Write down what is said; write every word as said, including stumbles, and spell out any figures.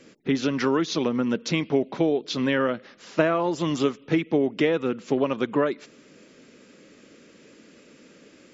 He's in Jerusalem in the temple courts, and there are thousands of people gathered for one of the great